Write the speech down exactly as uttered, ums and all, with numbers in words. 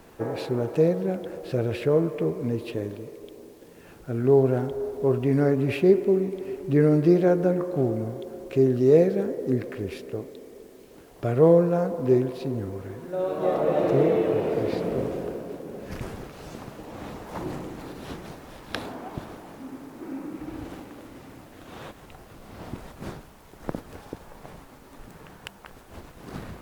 sulla terra sarà sciolto nei cieli. Allora ordinò ai discepoli di non dire ad alcuno che egli era il Cristo. Parola del Signore. A te, o Cristo.